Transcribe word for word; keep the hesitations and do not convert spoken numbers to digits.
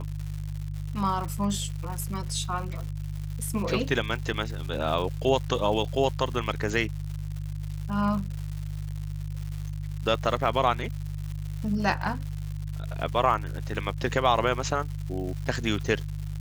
ما اعرفوش، ما سمعتش عنه. اسمه شفتي ايه؟ لما انت مس... او قوه الط- او القوه الطرد المركزيه، اه. ده تعرفي عباره عن ايه؟ لا. عباره عن انت لما بتركبي عربيه مثلا وبتاخدي يوتيرن،